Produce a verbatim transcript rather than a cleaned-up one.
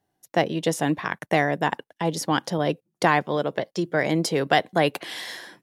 that you just unpacked there that I just want to like dive a little bit deeper into. But like